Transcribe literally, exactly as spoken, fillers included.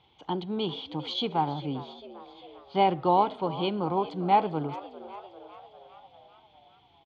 and might of chivalry. Their god for him wrought marvelous